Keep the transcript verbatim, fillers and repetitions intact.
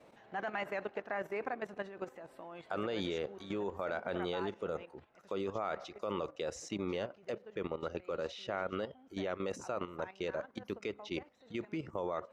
Nada mais é do que trazer para a mesa das negociações. Anaye yuhara anyeli branco. Koyuhati konoke asimia epemona recorachane e a mesana que era ituketi. Yupi hoa